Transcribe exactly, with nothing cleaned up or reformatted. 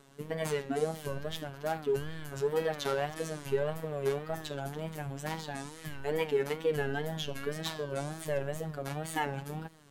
Az oldalcsal eltezem ki alapuló jó kapcsolat létrehozásán, ennek érdekében nagyon sok közös programot szervezünk, ahol számítunk